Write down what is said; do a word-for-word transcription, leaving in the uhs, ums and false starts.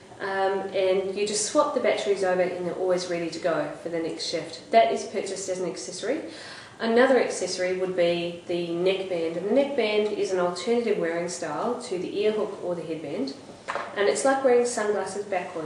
Um, and you just swap the batteries over and they're always ready to go for the next shift. That is purchased as an accessory. Another accessory would be the neckband, and the neckband is an alternative wearing style to the ear hook or the headband, and it's like wearing sunglasses backwards.